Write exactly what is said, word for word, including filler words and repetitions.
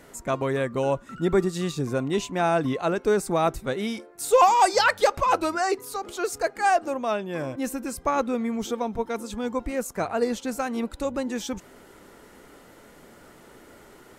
Bo jego. Nie będziecie się ze mnie śmiali, ale to jest łatwe i... Co? Jak ja padłem? Ej, co? Przeskakałem normalnie. Niestety spadłem i muszę wam pokazać mojego pieska, ale jeszcze zanim, kto będzie szybszy...